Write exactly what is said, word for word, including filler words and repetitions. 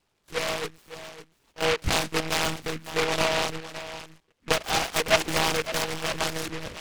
was, was, all kinds of wrong things going on, going on, but I, I recognized that was what my nigga